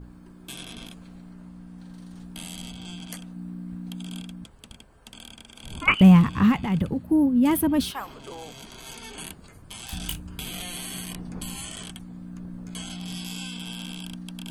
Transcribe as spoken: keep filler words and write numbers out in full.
Ɗaya a haɗa da uku ya zama sha hudu.